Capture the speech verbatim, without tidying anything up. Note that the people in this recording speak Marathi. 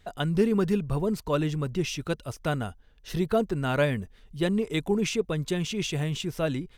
अंधेरीमधील भवन्स कॉलेजमध्ये शिकत असताना श्रीकांत नारायण यांनी एकोणीसशे पंचाऐंशी शहाऐंशी साली